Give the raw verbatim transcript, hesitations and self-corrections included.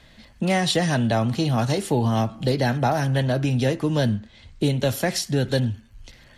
Nga sẽ hành động khi họ thấy phù hợp để đảm bảo an ninh ở biên giới của mình, Interfax đưa tin.